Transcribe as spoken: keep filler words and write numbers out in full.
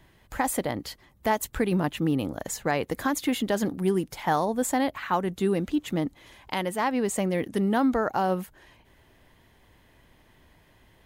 precedent, that's pretty much meaningless, right? The Constitution doesn't really tell the Senate how to do impeachment. And as Abby was saying, there, the number of